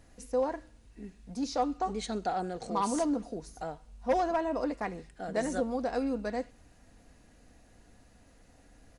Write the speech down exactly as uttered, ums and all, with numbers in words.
الصور دي شنطه دي شنطه اه من الخوص، معموله من الخوص. اه هو ده بقى اللي انا بقول لك عليه. ده نازل موضه قوي والبنات